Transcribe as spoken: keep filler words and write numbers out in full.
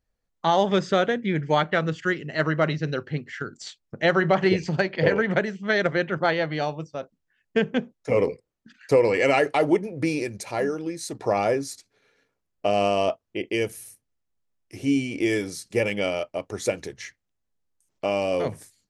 all of a sudden you'd walk down the street and everybody's in their pink shirts. Everybody's yeah, like, totally. everybody's a fan of Inter Miami all of a sudden. Totally. Totally. And I, I wouldn't be entirely surprised uh, if he is getting a, a percentage of,